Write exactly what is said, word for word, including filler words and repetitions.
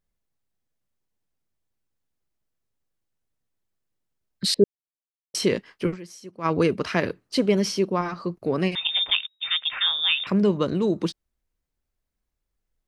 是，且就是西瓜我也不太这边的西瓜和国内它们的纹路不是